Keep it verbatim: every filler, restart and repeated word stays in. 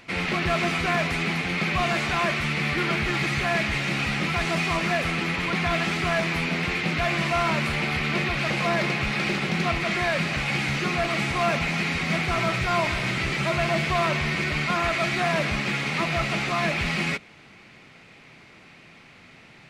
For your mistakes, for the sight, you refuse to change. Like a bullet, without a trace. Now you lie, you're just afraid. From the mid, you let it slip. And tell myself, a little fun. I have a kid, I want to play.